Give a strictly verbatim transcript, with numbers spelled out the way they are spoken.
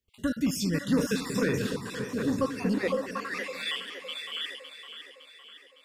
Tantissime chiose sorprese.